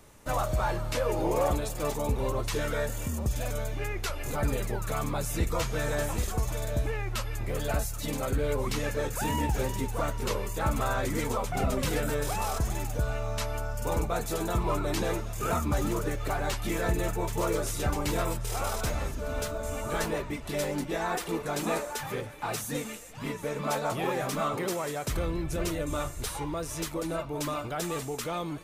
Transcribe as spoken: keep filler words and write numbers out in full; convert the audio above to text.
Honesto con goro chévere, ganego kama sigo pere, que las chingas luego lleve Timmy veinticuatro, llama y vivo como lleve. Bomba jona monenen, rap manyo de karakira nebo boyo siamo nyang. Gane biken ya tu gane ve azik. Biber mala boya man. Gewa ya keng jam yema, suma zigo na boma, gane bogam.